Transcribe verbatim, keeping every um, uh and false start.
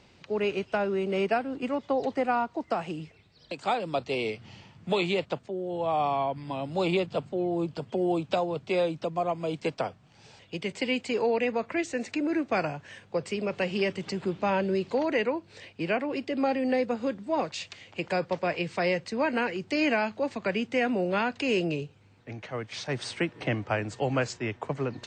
Kore e tau e nei raru i roto o te rā kotahi. E kāre ma te moe hia ta pō, uh, moe hia ta pō, ta pō i tau atea i ta marama i te tau. I te tiriti o Rewa Crescent ki Murupara, ko tīmata hia te tuku pānui kōrero, i raro i te Maru Neighbourhood Watch, he kaupapa e whai atu ana i tērā kua whakaritea mō ngā kēngi. Encourage safe street campaigns, almost the equivalent